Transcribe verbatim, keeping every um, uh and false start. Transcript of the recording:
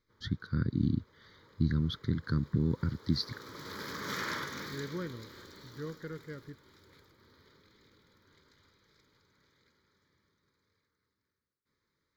música y digamos que el campo artístico? Eh, bueno, yo creo que a ti...